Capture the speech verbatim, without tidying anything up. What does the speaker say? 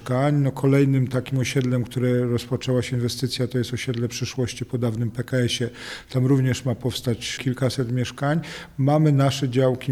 No, kolejnym takim osiedlem, które rozpoczęła się inwestycja, to jest osiedle Przyszłości po dawnym P K S ie. Tam również ma powstać kilkaset mieszkań. Mamy nasze działki